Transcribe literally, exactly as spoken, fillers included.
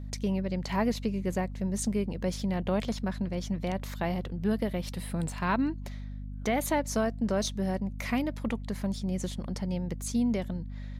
gegenüber dem Tagesspiegel gesagt, wir müssen gegenüber China deutlich machen, welchen Wert Freiheit und Bürgerrechte für uns haben. Deshalb sollten deutsche Behörden keine Produkte von chinesischen Unternehmen beziehen, deren